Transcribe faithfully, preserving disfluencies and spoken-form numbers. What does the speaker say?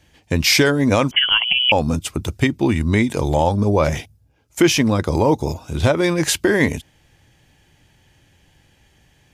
and sharing unforgettable moments with the people you meet along the way. Fishing like a local is having an experience